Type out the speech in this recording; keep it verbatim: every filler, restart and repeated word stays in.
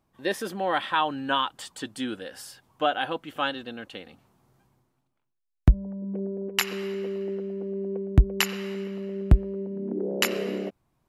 This is more a how not to do this, but I hope you find it entertaining.